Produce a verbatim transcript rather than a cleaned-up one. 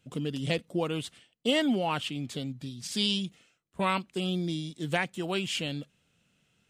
Committee headquarters in Washington, D C, prompting the evacuation